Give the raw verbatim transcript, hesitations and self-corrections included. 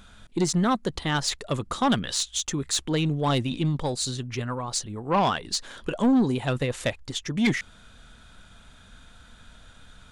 It is not the task of economists to explain why the impulses of generosity arise, but only how they affect distribution.